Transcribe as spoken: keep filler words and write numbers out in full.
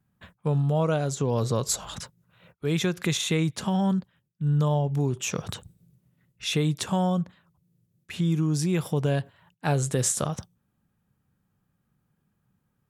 و ما را از او آزاد ساخت. و این شد که شیطان نابود شد. شیطان پیروزی خود از دست داد.